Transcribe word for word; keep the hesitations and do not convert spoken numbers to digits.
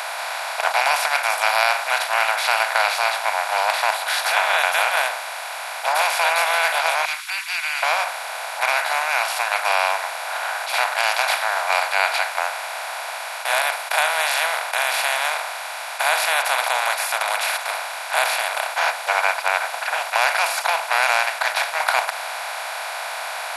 Ya bu nasıl bir dizi? Hayatımda hiç böyle bir şeyle karşılaşmadım falan. Değil mi? Değil mi? Ama sonra böyle kadar bir giriyor, bırakamıyorsun bir daha onu. Çok ilginç bir mizah gerçekten. Yani Pemveciğim e, şeyinin her şeyine tanık olmak istedim o çiftin. Her şeyine. Evet, evet. Michael Scott böyle hani gıcık mı kapı?